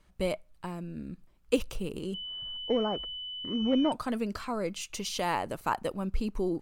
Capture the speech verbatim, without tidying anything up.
bit um, icky, or like we're not kind of encouraged to share the fact that when people